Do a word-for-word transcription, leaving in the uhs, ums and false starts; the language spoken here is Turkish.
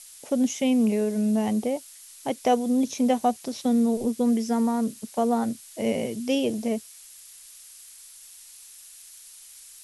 konuşayım diyorum ben de. Hatta bunun için de hafta sonu uzun bir zaman falan e, değil de